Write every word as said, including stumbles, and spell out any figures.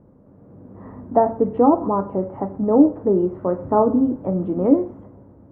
Does the job market have no place for Saudi engineers?